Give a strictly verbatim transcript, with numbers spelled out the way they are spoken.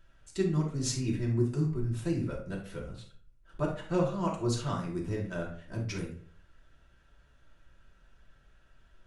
did not receive him with open favour at first, but her heart was high within her and dream.